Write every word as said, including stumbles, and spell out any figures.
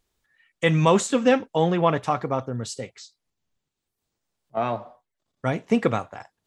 And most of them only want to talk about their mistakes. Wow. Right? Think about that.